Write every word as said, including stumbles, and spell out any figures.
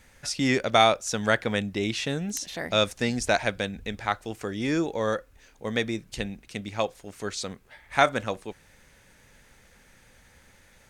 Ask you about some recommendations sure. of things that have been impactful for you, or or maybe can can be helpful for some have been helpful.